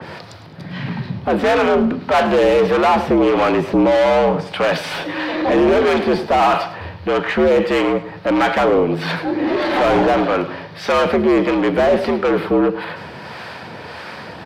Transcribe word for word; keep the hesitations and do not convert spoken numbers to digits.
At the end of a bad day, the last thing you want is more stress. And you're not going to start you know, creating uh, macaroons, for example. So I think it can be very simple, full.